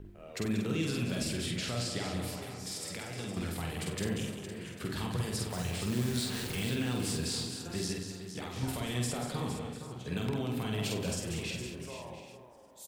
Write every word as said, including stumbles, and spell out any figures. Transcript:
Join the millions of investors who trust Yahoo Finance to guide them on their financial journey. For comprehensive financial news and analysis, visit yahoo finance dot com, the number one financial destination.